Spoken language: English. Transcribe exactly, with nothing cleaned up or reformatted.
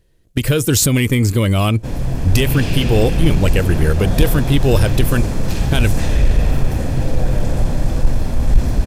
Because there's so many things going on, different people, you know, like every beer, but different people have different kind of